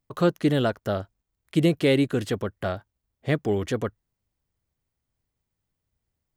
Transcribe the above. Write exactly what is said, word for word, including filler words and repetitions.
खत कितें लागता, कितें कॅरी करचें पडटा, हें पळोवचें पड